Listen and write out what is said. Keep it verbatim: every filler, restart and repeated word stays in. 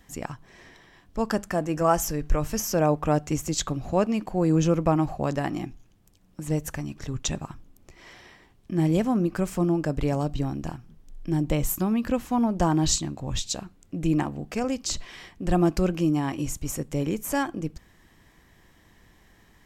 Pokatkad i glasovi profesora u kroatističkom hodniku i užurbano hodanje. Zveckanje ključeva. Na lijevom mikrofonu Gabriela Bionda. Na desnom mikrofonu današnja gošća Dina Vukelić, dramaturginja i spisateljica.